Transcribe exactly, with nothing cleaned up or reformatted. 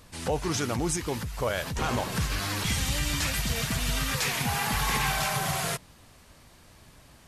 okružena muzikom koja je tamo.